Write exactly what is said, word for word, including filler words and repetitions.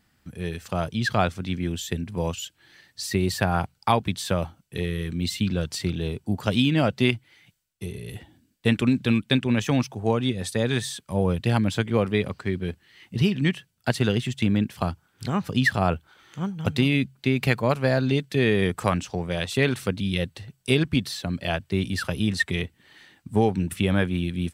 øh, fra Israel, fordi vi jo sendte vores Cæsar Haubitzer-missiler øh, til øh, Ukraine, og det, øh, den, den, den donation skulle hurtigt erstattes, og øh, det har man så gjort ved at købe et helt nyt artillerisystem ind fra, fra Israel. No, no, og det, det kan godt være lidt øh, kontroversielt, fordi at Elbit, som er det israelske våbenfirma, vi, vi